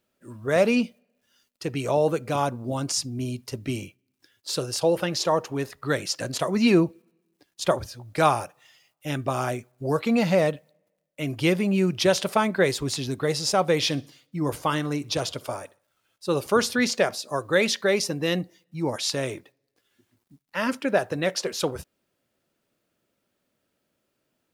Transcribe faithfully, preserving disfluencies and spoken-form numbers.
ready to be all that God wants me to be. So this whole thing starts with grace. Doesn't start with you, start with God. And by working ahead and giving you justifying grace, which is the grace of salvation, you are finally justified. So the first three steps are grace, grace, and then you are saved. After that, the next step, so with